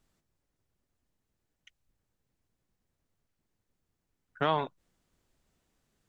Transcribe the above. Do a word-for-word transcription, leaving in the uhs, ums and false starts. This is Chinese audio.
让